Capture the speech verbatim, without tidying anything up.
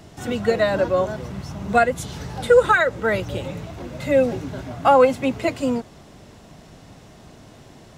To be good edible, but it's too heartbreaking to always be picking